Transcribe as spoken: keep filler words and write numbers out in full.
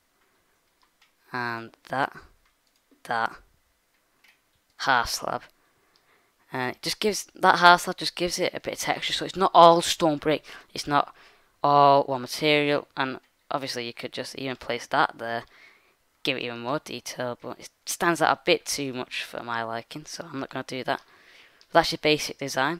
and that, that, half slab. And it just gives, that half slab just gives it a bit of texture, so it's not all stone brick, it's not all one material, and obviously you could just even place that there, give it even more detail, but it stands out a bit too much for my liking, so I'm not going to do that. That's your basic design.